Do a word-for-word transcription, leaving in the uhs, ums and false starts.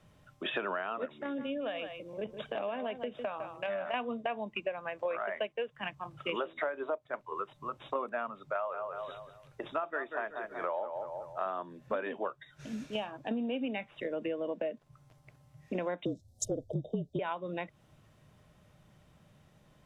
we sit around. Which and song we, do you like? Which, oh, I like this song. No, yeah. that won't that won't be good on my voice. Right. It's like those kind of conversations. Let's try this up tempo. Let's let's slow it down as a ballad. It's not very scientific at all, um, but it works. Yeah, I mean, maybe next year it'll be a little bit. You know, we have to sort of complete the album next.